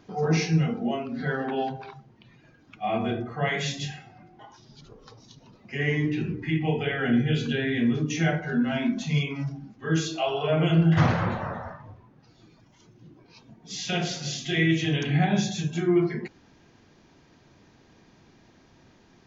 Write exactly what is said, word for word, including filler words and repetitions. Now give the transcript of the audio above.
portion of one parable uh, that Christ gave to the people there in his day in Luke chapter nineteen, verse eleven. Sets the stage, and it has to do with the